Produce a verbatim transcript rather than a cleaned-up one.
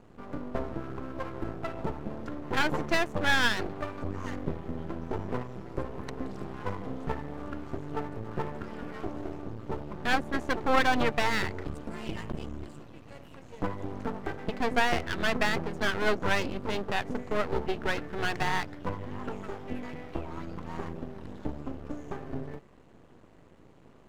How's the test run? How's the support on your back? Great. I think this will be good for you. Because I, my back is not real great. You think that support will be great for my back?